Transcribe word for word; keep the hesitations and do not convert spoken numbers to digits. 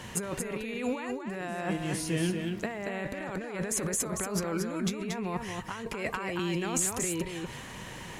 per i web, eh, però noi adesso questo applauso lo giriamo anche ai nostri